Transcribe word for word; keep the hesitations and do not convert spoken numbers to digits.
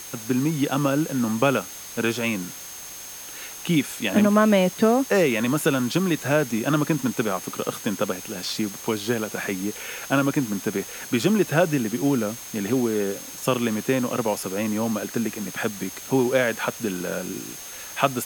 بالمية أمل إنه مبلا رجعين. كيف يعني؟ إنه ما ماتوا؟ إيه يعني مثلا جملة هادي أنا ما كنت منتبه على فكرة، أختي انتبهت لهالشي وبتوجه لها تحية، أنا ما كنت منتبه بجملة هادي اللي بيقولها اللي هو صار لي مئتين وأربعة وسبعين يوم ما قلت لك إني بحبك، هو قاعد حد ال حد